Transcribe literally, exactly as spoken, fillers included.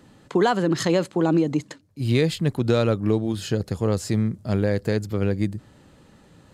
פעולה, וזה מחייב פעולה מיידית. יש נקודה על הגלובוס שאת יכולה לשים עליה את האצבע ולהגיד,